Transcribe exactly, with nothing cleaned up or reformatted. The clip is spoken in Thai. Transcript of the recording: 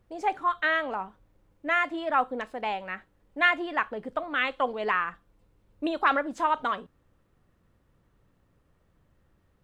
นี่ใช่ข้ออ้างเหรอหน้าที่เราคือนักแสดงนะหน้าที่หลักเลยคือต้องไม้ตรงเวลามีความรับผิดชอบหน่อย